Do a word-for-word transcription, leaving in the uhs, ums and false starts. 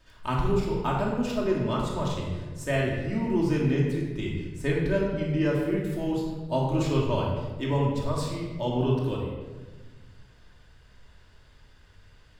আঠারোশো আটান্ন সালের মার্চ মাসে স্যার হিউ রোজের নেতৃত্বে সেন্ট্রাল ইন্ডিয়া ফিল্ড ফোর্স অগ্রসর হয় এবং ঝাঁসি অবরোধ করে।